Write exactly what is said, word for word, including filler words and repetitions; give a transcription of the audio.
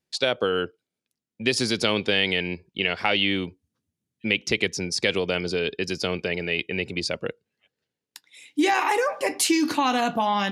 step, or this is its own thing, and you know how you make tickets and schedule them is a is its own thing, and they and they can be separate? Yeah, I don't get too caught up on